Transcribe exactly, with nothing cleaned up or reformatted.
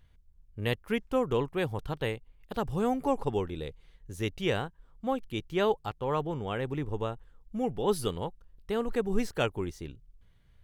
নেতৃত্বৰ দলটোৱে হঠাতে এটা ভয়ংকৰ খবৰ দিলে যেতিয়া মই কেতিয়াও আঁতৰাব নোৱাৰে বুলি ভবা মোৰ বছজনক তেওঁলোকে বহিষ্কাৰ কৰিছিল।